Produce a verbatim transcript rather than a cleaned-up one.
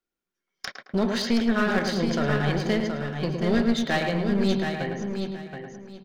Noch schwieriger als unsere Rente kommt nur mit steigenden Mietpreisen.